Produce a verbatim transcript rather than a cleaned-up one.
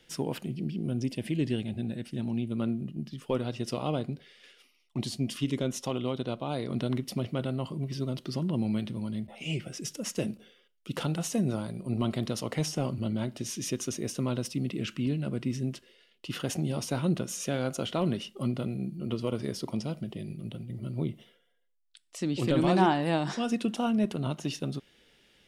so oft, man sieht ja viele Dirigenten in der Elbphilharmonie, wenn man die Freude hat, hier zu arbeiten. Und es sind viele ganz tolle Leute dabei. Und dann gibt es manchmal dann noch irgendwie so ganz besondere Momente, wo man denkt, hey, was ist das denn? Wie kann das denn sein? Und man kennt das Orchester und man merkt, es ist jetzt das erste Mal, dass die mit ihr spielen, aber die sind, die fressen ihr aus der Hand. Das ist ja ganz erstaunlich. Und dann, und das war das erste Konzert mit denen. Und dann denkt man, hui. Ziemlich und phänomenal, war sie, ja. War sie total nett und hat sich dann so